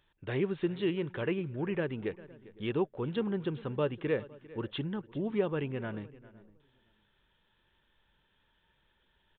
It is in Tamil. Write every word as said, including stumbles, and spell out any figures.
தயவு செஞ்சு என் கடையை மூடிடாதீங்க. ஏதோ கொஞ்சம் நெஞ்சம் சம்பாதிக்கிற ஒரு சின்ன பூ வியாபாரிங்க நானு.